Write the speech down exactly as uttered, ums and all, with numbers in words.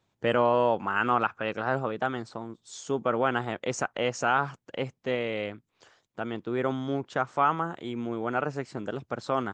Pero, mano, las películas del Hobbit también son súper buenas. eh, Esa, esas, este, también tuvieron mucha fama y muy buena recepción de las personas.